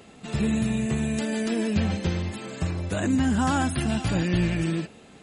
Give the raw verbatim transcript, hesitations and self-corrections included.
तन्हा सफर